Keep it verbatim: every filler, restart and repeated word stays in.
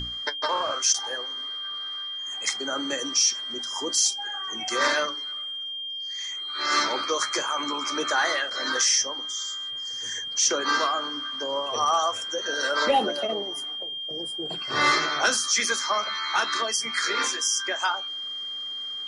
vorstellen. Ich bin ein Mensch mit Chutzpe und Gern. Ich hab doch gehandelt mit Eier in der Schommes. Schön lang da auf der Welt. Als Jesus hat eine große Krise gehabt,